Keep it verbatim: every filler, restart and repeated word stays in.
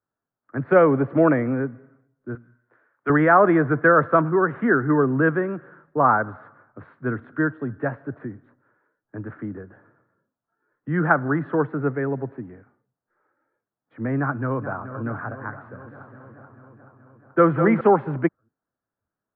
And so this morning, the, the, the reality is that there are some who are here who are living lives of, that are spiritually destitute and defeated. You have resources available to you that you may not know about or know how to access. Those resources